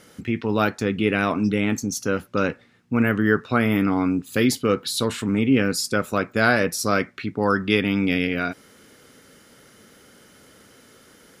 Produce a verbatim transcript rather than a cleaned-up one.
People like to get out and dance and stuff, but whenever you're playing on Facebook, social media, stuff like that, it's like people are getting a... Uh,